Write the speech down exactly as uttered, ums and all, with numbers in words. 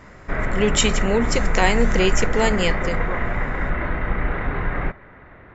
включить мультик тайны третьей планеты